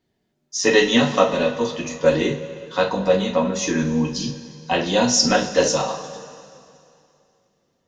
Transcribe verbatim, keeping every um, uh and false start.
Sélénia frappe à la porte du palais, raccompagnée par Monsieur le maudit, alias Maltazard.